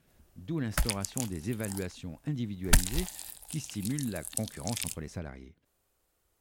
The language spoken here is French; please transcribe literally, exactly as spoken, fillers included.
D'où l'instauration des évaluations individualisées qui stimulent la concurrence entre les salariés.